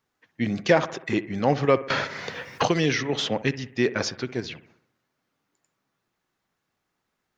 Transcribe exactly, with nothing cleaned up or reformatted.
Une carte et une enveloppe premier jour sont éditées à cette occasion.